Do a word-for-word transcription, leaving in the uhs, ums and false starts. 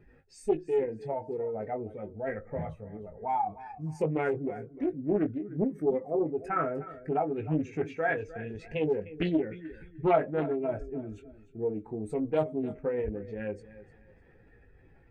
sit there and talk with her like I was like right across from her. I was like, wow, somebody who I didn't really root for all the time because I was a huge Trish Stratus fan and she came in a beer. But nonetheless, it was really cool. So I'm definitely praying that Jazz